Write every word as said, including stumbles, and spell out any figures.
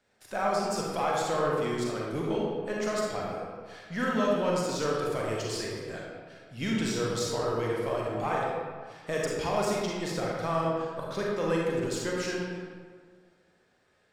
Thousands of five-star reviews on Google and Trustpilot. Your loved ones deserve the financial safety net. You deserve a smarter way to find and buy it. Head to policy genius dot com or click the link in the description